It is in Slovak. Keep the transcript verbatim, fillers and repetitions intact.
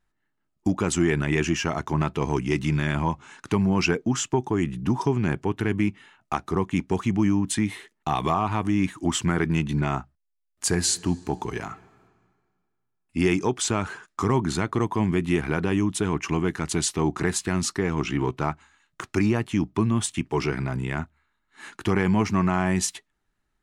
Ukazuje na Ježiša ako na toho jediného, kto môže uspokojiť duchovné potreby a kroky pochybujúcich a váhavých usmerniť na cestu pokoja. Jej obsah krok za krokom vedie hľadajúceho človeka cestou kresťanského života k prijatiu plnosti požehnania, ktoré možno nájsť